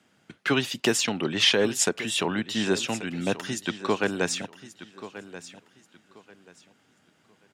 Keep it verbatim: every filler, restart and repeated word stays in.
La purification de l'échelle s'appuie sur l'utilisation d'une matrice de corrélation.